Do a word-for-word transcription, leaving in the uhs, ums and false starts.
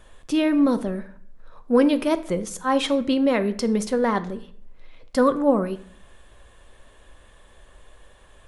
Dear Mother, when you get this, I shall be married to Mister Ladley. Don't worry.